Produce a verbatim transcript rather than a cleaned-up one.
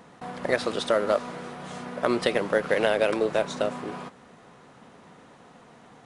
I guess I'll just start it up. I'm taking a break right now. I gotta move that stuff. And